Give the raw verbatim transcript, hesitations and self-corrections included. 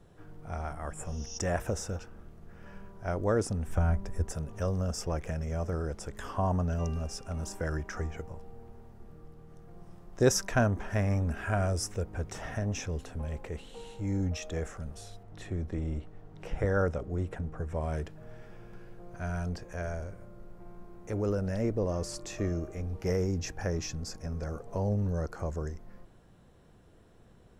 uh, or some deficit, uh, whereas in fact it's an illness like any other. It's a common illness and it's very treatable. This campaign has the potential to make a huge difference to the care that we can provide, and uh, it will enable us to engage patients in their own recovery